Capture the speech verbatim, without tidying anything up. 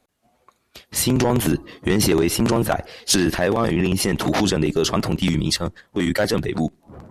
新庄子原写为新庄仔，是台湾云林县土库镇的一个传统地域名称，位于该镇北部。